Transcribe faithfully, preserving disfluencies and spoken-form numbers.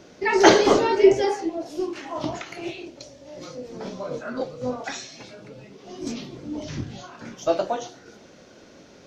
Что ты хочешь?